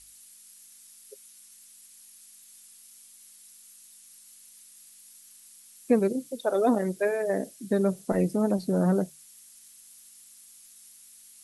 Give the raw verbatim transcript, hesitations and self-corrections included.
Siento que escuchar a la gente de, de los países o de las ciudades a las